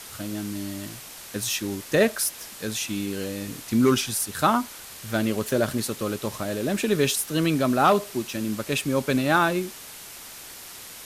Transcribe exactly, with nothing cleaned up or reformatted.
העניין איזשהו טקסט, איזושהי תמלול של שיחה, ואני רוצה להכניס אותו לתוך ה-אל אל אם שלי, ויש סטרימינג גם לאוטפוט, שאני מבקש מ-OpenAI,